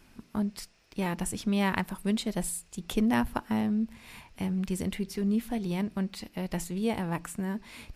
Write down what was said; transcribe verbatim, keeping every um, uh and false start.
und ja, dass ich mir einfach wünsche, dass die Kinder vor allem ähm, diese Intuition nie verlieren und äh, dass wir Erwachsene